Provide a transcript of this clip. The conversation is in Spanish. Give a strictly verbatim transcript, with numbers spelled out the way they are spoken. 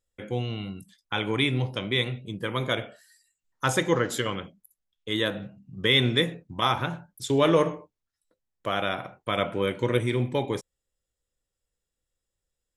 con algoritmos también interbancarios, hace correcciones. Ella vende, baja su valor para, para poder corregir un poco